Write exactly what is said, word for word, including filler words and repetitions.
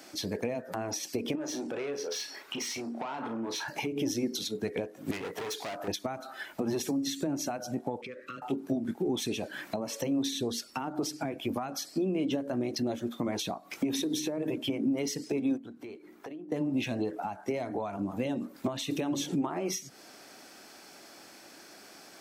esse decreto, as pequenas empresas que se enquadram nos requisitos do decreto três mil quatrocentos e trinta e quatro, elas estão dispensadas de qualquer ato público, ou seja, elas têm os seus atos arquivados imediatamente na Junta Comercial. E você observa que nesse período de trinta e um de janeiro até agora, novembro, nós tivemos mais